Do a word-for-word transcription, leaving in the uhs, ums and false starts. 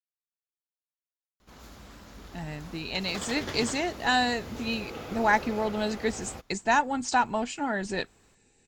Uh, the and is it is it uh the the Wacky World of Mezocris? Is is that one stop motion or is it